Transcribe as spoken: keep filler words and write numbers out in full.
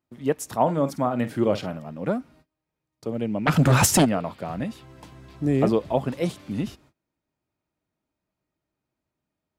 jetzt trauen wir uns mal an den Führerschein ran, oder? Sollen wir den mal machen? Du hast den ja noch gar nicht. Nee. Also auch in echt nicht.